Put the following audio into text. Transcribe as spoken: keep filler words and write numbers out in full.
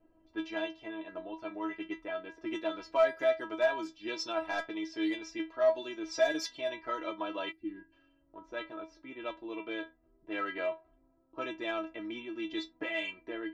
the giant cannon and the multi-mortar to get down this to get down this firecracker, but that was just not happening. So you're gonna see probably the saddest cannon card of my life here. One second, let's speed it up a little bit. There we go. Put it down immediately. Just bang. There we go.